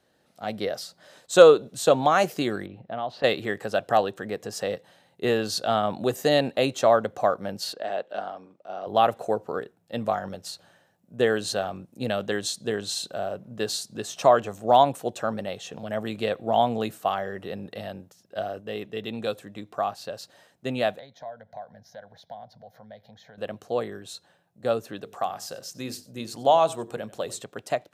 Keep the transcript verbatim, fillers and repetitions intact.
I guess. So, so my theory, and I'll say it here because I'd probably forget to say it, is um, within H R departments at um, a lot of corporate environments, there's um, you know there's there's uh, this this charge of wrongful termination. Whenever you get wrongly fired and and uh, they they didn't go through due process, then you have H R departments that are responsible for making sure that employers go through the process. These these laws were put in place to protect